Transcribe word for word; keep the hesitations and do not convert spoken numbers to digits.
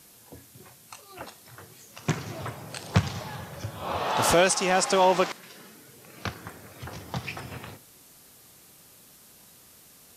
The first he has to overcome.